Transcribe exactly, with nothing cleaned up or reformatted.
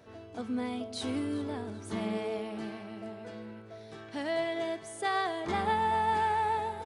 of my true love's hair. Her lips are love,